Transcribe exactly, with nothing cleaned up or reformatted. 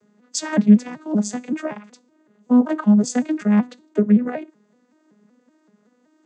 So how do you tackle a second draft? Well, I call the second draft the rewrite.